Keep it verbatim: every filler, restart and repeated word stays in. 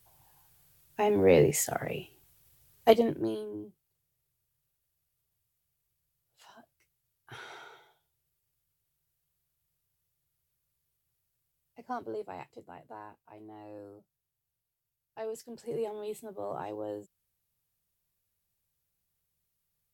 I'm really sorry. I didn't mean. Fuck. I can't believe I acted like that. I know I was completely unreasonable. I was